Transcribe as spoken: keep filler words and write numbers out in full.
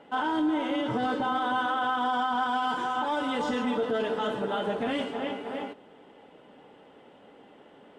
खुदा। और ये शेर भी बतौर खास मुलाजा करें।